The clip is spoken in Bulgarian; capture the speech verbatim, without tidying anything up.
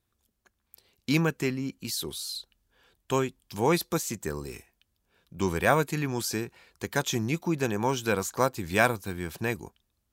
Имате ли Исус? Той твой спасител ли е? Доверявате ли му се, така че никой да не може да разклати вярата ви в него?